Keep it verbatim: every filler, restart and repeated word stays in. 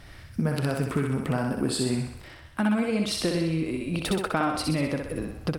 mental health improvement plan that we're seeing. And I'm really interested in you, you talk about, you know, the, the